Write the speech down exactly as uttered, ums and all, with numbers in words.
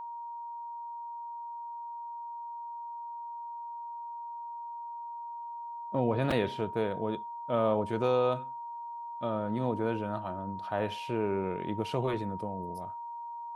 嗯，我现在也是，对，我，呃，我觉得，呃，因为我觉得人好像还是一个社会性的动物吧，